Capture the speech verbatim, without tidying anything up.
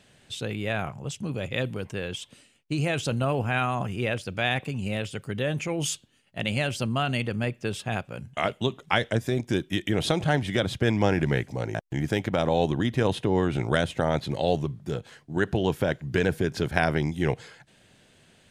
say, yeah, let's move ahead with this. He has the know-how, he has the backing, he has the credentials, and he has the money to make this happen. Uh, look, I, I think that, you know, sometimes you got to spend money to make money. You think about all the retail stores and restaurants and all the, the ripple effect benefits of having, you know,